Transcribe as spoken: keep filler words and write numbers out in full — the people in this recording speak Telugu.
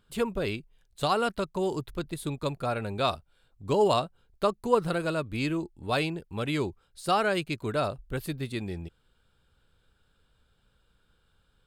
మద్యంపై చాలా తక్కువ ఉత్పత్తి సుంకం కారణంగా గోవా తక్కువ ధర గల బీరు, వైన్ మరియు సారాయికి కూడా ప్రసిద్ధి చెందింది.